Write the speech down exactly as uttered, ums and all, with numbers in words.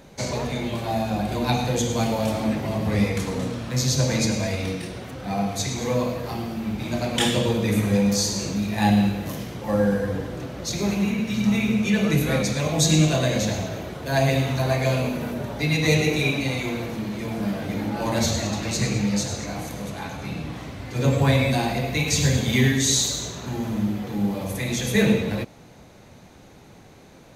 Pag yung mga yung actors gumagawa ng mga proyekto, nagsasabay-sabay. Uh, siguro ang pinaka-notable difference ni Ann or siguro hindi, hindi, hindi lang difference, pero kung sino talaga siya. Dahil talagang dinidedicate niya yung, yung, yung oras niya, yung sarili niya sa craft of acting. To the point na it takes her years to, to uh, finish a film.